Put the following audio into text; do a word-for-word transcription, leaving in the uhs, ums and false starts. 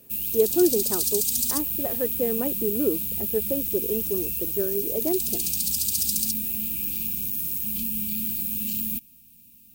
The opposing counsel asked that her chair might be moved, as her face would influence the jury against him.